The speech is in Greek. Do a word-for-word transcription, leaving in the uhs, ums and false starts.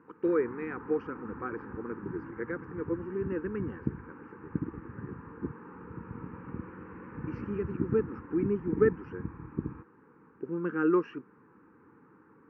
οκτώ εννέα πόσα έχουν πάρει συνεχόμενα την Bundesliga, κάποια στιγμή ο κόσμος λέει ναι, δεν με νοιάζει τι θα παίξει. Ισχύει για τη Juventus, που είναι η Juventus, ε, που έχουμε μεγαλώσει